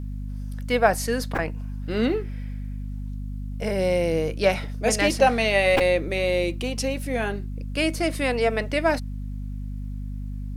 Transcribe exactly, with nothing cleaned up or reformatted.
det var et sidespring. Mm. Øh, ja. Hvad skete altså, der med, med G T-fyren? G T-fyren, jamen det var